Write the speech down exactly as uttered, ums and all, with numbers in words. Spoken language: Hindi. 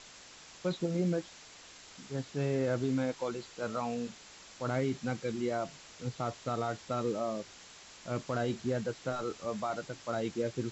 बस वही मैं, जैसे अभी मैं कॉलेज कर रहा हूँ, पढ़ाई इतना कर लिया, सात साल आठ साल अ, अ, पढ़ाई किया, दस साल अ, बारह तक पढ़ाई किया, फिर